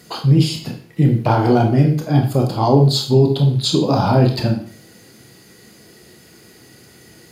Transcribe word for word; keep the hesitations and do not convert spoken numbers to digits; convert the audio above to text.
nicht im Parlament ein Vertrauensvotum zu erhalten.